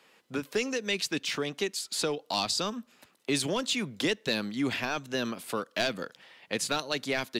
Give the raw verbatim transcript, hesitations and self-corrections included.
The thing that makes the trinkets so awesome is once you get them, you have them forever. It's not like you have to